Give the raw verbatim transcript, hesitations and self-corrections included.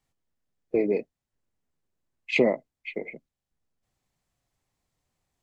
对对，是是是。